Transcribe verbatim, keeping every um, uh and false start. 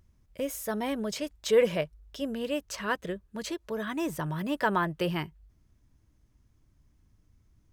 इस समय मुझे चिढ़ है कि मेरे छात्र मुझे पुराने ज़माने का मानते हैं।